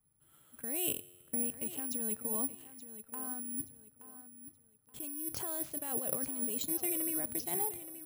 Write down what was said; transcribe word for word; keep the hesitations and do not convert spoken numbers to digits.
Great, great. It sounds really cool. Um, can you tell us about what organizations are going to be represented?